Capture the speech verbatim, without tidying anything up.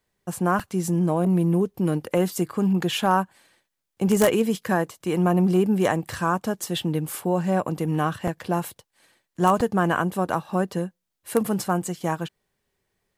was nach diesen neun Minuten und elf Sekunden geschah, in dieser Ewigkeit, die in meinem Leben wie ein Krater zwischen dem Vorher und dem Nachher klafft, lautet meine Antwort auch heute, fünfundzwanzig Jahre später.